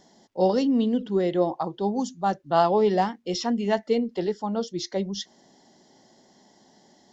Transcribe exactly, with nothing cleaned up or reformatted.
Hogei minutuero autobus bat dagoela esan didaten telefonoz Bizkaibusetik.